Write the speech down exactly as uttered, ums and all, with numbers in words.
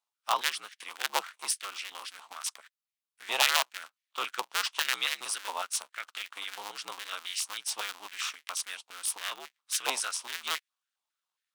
о ложных тревогах и столь же ложных масках. Вероятно, только Пушкин умел не забываться, как только ему нужно было объяснить свою будущую посмертную славу, свои заслуги,